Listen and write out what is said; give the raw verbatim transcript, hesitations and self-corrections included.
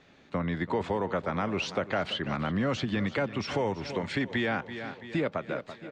τον ειδικό φόρο κατανάλωσης στα καύσιμα, να μειώσει γενικά τους φόρους, τον ΦΠΑ. Τι απαντάτε?